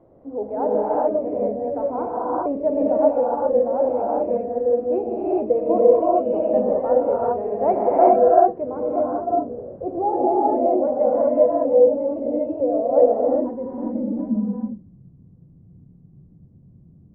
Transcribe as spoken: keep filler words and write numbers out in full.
हो गया तो ने कहा टीचर ने कहा कि आप लेकर लेकर कि देखो डॉक्टर के पास लेकर जाएगा उसके बाद इट वाज नेवर